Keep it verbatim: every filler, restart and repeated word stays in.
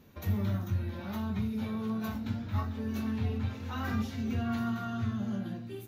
थोड़ा मेरा भी होगा अपना ये आशिया।